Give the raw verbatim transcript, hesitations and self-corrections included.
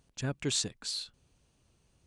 Chapter six.